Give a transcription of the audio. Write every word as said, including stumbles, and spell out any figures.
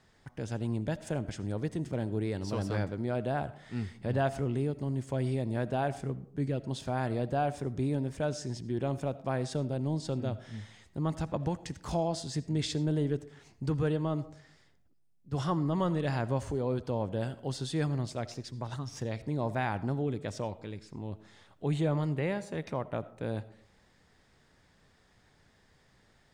Jag hade ingen bett för en person. Jag vet inte vad den går igenom, vad den behöver, men jag är där. Mm. Jag är där för att le åt någon i foajén. Jag är där för att bygga atmosfär. Jag är där för att be under frälsningsinbjudan, för att varje söndag är någon söndag. Mm. Mm. När man tappar bort sitt kas och sitt mission med livet, då börjar man, då hamnar man i det här, vad får jag ut av det? Och så, så gör man någon slags liksom balansräkning av värden av olika saker. Liksom. Och, och gör man det, så är det klart att... Eh,